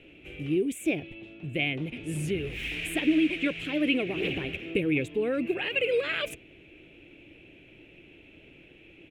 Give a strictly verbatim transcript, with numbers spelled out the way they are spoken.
You sip, then zoom. Suddenly, you're piloting a rocket bike. Barriers blur, gravity laughs.